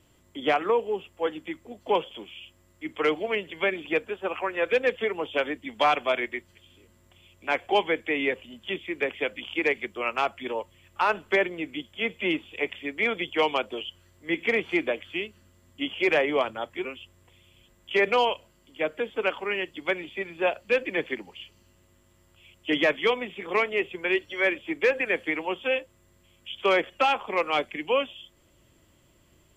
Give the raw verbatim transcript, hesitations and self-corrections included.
για λόγους πολιτικού κόστους η προηγούμενη κυβέρνηση για τέσσερα χρόνια δεν εφήρμοσε αυτή τη βάρβαρη ρύθμιση να κόβεται η εθνική σύνταξη από τη χείρα και τον ανάπηρο αν παίρνει δική της εξιδίου δικαιώματος μικρή σύνταξη, η χείρα ή ο ανάπηρος, και ενώ για τέσσερα χρόνια η κυβέρνηση ΣΥΡΙΖΑ δεν την εφήρμοσε. Και για δυόμιση χρόνια η σημερινή κυβέρνηση δεν την εφήρμοσε, στο επτάχρονο ακριβώς